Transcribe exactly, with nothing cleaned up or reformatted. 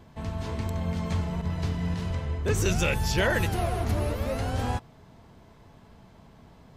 This is a journey.